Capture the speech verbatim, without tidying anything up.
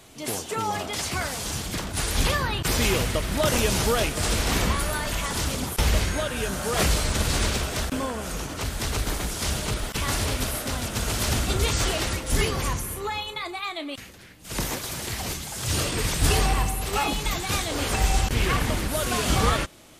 Destroyed a turret. Killing. Feel the bloody embrace. Ally has been. The bloody embrace. More. Has been slain. Initiate retreat. You have slain an enemy. You have slain an enemy. Feel the bloody embrace.